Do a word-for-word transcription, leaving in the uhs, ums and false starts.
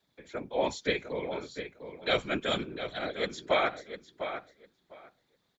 from all stakeholders, governmental, uh, its part, its part.